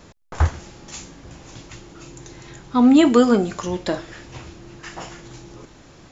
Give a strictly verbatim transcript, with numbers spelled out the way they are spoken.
а мне было не круто